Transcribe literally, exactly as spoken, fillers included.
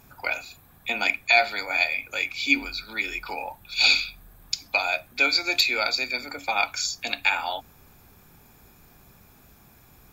work with in like every way. Like he was really cool. But those are the two. I would say Vivica Fox and Al.